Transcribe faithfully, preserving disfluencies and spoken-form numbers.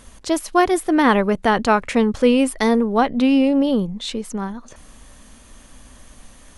"Just what is the matter with that doctrine, please, and what do you mean?" she smiled.